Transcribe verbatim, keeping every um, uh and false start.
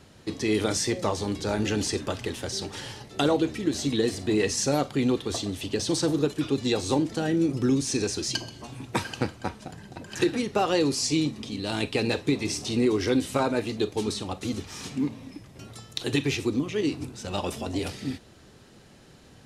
été évincé par Zondheim, je ne sais pas de quelle façon. Alors depuis, le sigle S B S A a pris une autre signification. Ça voudrait plutôt dire Zondheim, Blues, ses associés. Et puis il paraît aussi qu'il a un canapé destiné aux jeunes femmes avides de promotion rapide. Dépêchez-vous de manger, ça va refroidir.